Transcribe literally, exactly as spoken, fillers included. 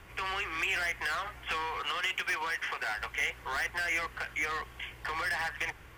to me right now, so no need to be worried for that, okay? Right now your your converter has been